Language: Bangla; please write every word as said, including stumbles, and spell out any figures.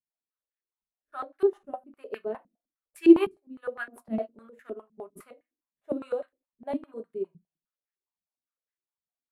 সন্তোষ ট্রফিতে এবার সিরিজ মিলোবান স্টাইল অনুসরণ করছেন সৈয়দ নাঈমুদ্দিন।